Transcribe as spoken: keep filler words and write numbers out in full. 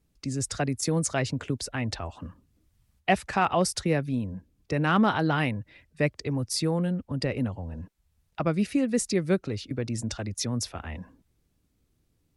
dieses traditionsreichen Clubs eintauchen. F K Austria Wien. Der Name allein weckt Emotionen und Erinnerungen. Aber wie viel wisst ihr wirklich über diesen Traditionsverein?